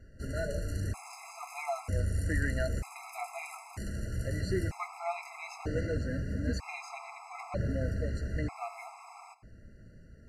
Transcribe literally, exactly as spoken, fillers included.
Figuring out what and you see we put the windows in. In this case, I didn't put in the, of course, the paint